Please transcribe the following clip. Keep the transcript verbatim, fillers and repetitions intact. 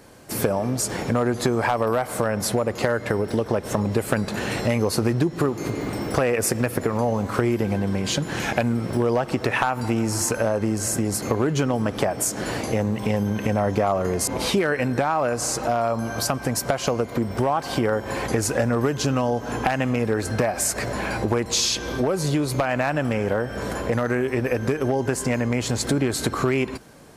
films in order to have a reference what a character would look like from a different angle. So they do pr play a significant role in creating animation, and we're lucky to have these uh, these these original maquettes in in in our galleries. Here in Dallas, um, something special that we brought here is an original animator's desk, which was used by an animator in order at Walt Disney Animation Studios to create